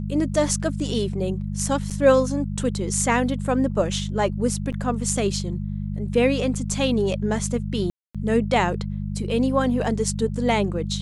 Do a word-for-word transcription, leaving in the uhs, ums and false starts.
In the dusk of the evening, soft thrills and twitters sounded from the bush like whispered conversation, and very entertaining it must have been, no doubt, to anyone who understood the language.